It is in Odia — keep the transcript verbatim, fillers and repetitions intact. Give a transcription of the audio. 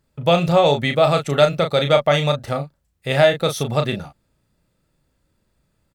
ନିର୍ବନ୍ଧ ଓ ବିବାହ ଚୂଡ଼ାନ୍ତ କରିବା ପାଇଁ ମଧ୍ୟ ଏହା ଏକ ଶୁଭ ଦିନ ।